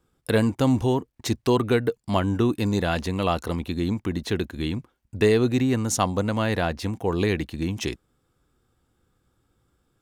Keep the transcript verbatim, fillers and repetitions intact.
രൺതംഭോർ, ചിത്തോർഗഡ്, മണ്ടു എന്നീ രാജ്യങ്ങൾ ആക്രമിക്കുകയും പിടിച്ചെടുക്കുകയും ദേവഗിരി എന്ന സമ്പന്നമായ രാജ്യം കൊള്ളയടിക്കുകയും ചെയ്തു.